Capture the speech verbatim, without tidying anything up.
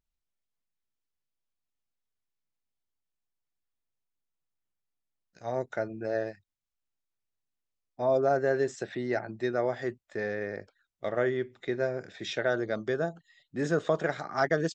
آه كان آه لا ده لسه في عندنا واحد آه، قريب كده في الشارع اللي جنبنا، نزل فترة عجل